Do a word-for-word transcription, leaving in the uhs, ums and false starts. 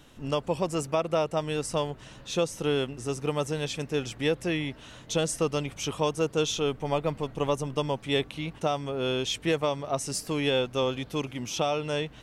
No, pochodzę z Barda, a tam są siostry ze Zgromadzenia Świętej Elżbiety i często do nich przychodzę, też pomagam, prowadzą dom opieki, tam śpiewam, asystuję do liturgii mszalnej.